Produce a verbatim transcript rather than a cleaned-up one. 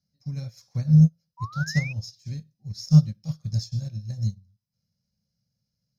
Pulafquen est entièrement situé au sein du parc national Lanín.